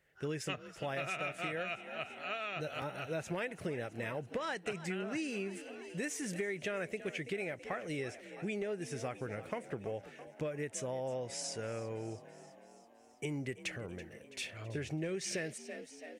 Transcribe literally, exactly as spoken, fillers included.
There'll be some playa stuff here. The, uh, that's mine to clean up now. But they do leave. This is very, John, I think what you're getting at partly is we know this is awkward and uncomfortable, but it's also indeterminate. There's no sense.